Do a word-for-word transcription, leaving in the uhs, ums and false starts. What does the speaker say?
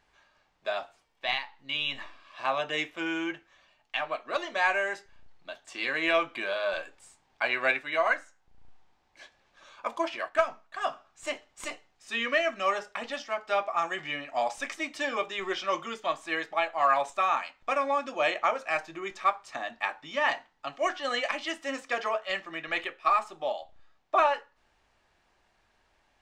the fattening holiday food, and what really matters, material goods. Are you ready for yours? Of course you are. Come, come, sit, sit. So you may have noticed I just wrapped up on reviewing all sixty-two of the original Goosebumps series by R L Stine. But along the way, I was asked to do a top ten at the end. Unfortunately, I just didn't schedule it in for me to make it possible. But